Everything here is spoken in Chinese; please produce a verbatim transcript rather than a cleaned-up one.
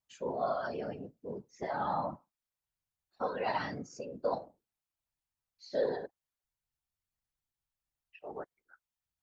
说有一部叫《怦然心动》，是说过